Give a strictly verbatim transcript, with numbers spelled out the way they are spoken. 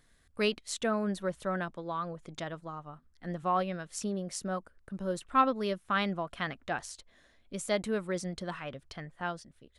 Great stones were thrown up along with the jet of lava, and the volume of seeming smoke, composed probably of fine volcanic dust, is said to have risen to the height of ten thousand feet.